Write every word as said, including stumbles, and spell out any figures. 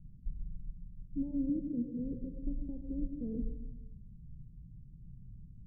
More recently, it has had research